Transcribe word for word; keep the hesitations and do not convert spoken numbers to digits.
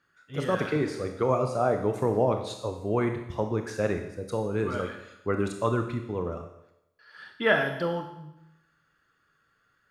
That's not the Yeah. case, like, go outside, go for a walk, just avoid public settings, that's all it is, like, Right. where there's other people around. Yeah, don't